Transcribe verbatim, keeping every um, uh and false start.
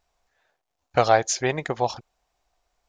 Bereits wenige Wochen